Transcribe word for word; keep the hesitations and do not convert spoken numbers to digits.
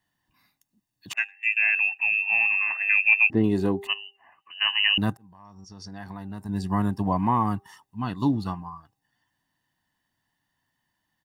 Thing is okay. Nothing bothers us and acting like nothing is running through our mind, we might lose our mind.